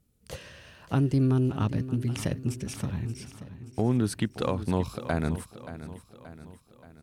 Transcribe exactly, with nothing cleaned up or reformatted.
an dem man arbeiten will seitens des Vereins. Und es gibt auch noch einen